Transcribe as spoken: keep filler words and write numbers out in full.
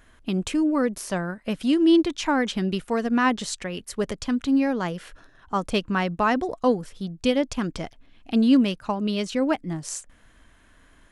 In two words, sir, if you mean to charge him before the magistrates with attempting your life, I'll take my Bible oath he did attempt it, and you may call me as your witness."